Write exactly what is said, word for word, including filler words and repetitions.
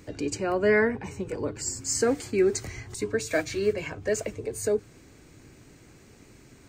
a detail there. I think it looks so cute, super stretchy. They have this, I think it's so